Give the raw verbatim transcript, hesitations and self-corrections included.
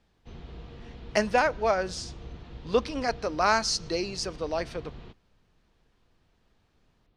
And that was looking at the last days of the life of the